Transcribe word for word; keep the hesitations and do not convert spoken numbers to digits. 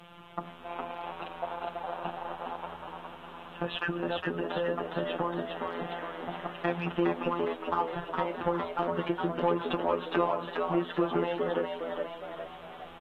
Touch screwed up in the bed, touch one. Every day points, out of points, out of the different points towards jaws. This was made at us.